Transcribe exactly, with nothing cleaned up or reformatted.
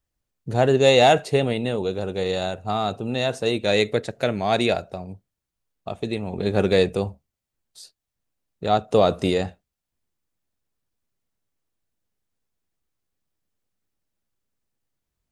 घर गए यार, छह महीने हो गए घर गए यार। हाँ तुमने यार सही कहा, एक बार चक्कर मार ही आता हूँ। काफी दिन हो गए घर गए तो याद तो आती है।